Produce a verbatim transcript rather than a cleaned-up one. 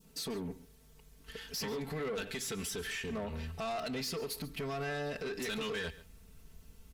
sorů. Si no, konkuruje. Taky jsem se všiml. No, a nejsou odstupňované cenově. Jako,